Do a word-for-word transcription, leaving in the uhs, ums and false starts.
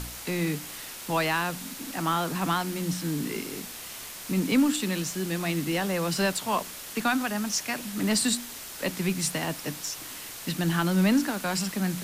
øh, hvor jeg er meget, har meget min, sådan, øh, min emotionelle side med mig ind i det, jeg laver. Så jeg tror, det går ind på, hvordan man skal. Men jeg synes, at det vigtigste er, at, at hvis man har noget med mennesker at gøre, så skal man